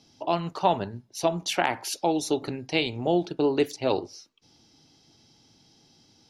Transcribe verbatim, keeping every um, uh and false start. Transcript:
Uncommon, some tracks also contain multiple lift hills.